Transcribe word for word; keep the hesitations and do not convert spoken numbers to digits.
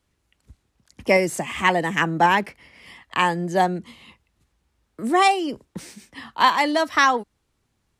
goes to hell in a handbag. And um, Ray, I, I love how